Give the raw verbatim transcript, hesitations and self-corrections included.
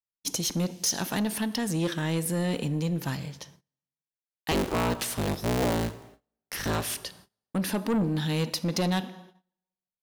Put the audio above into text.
ich dich mit auf eine Fantasiereise in den Wald. Ein Ort voller Ruhe, Kraft und Verbundenheit mit der Natur.